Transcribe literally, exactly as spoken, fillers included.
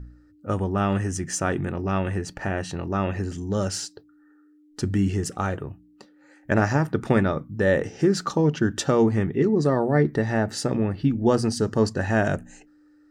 of allowing his excitement, allowing his passion, allowing his lust to be his idol. And I have to point out that his culture told him it was all right to have someone he wasn't supposed to have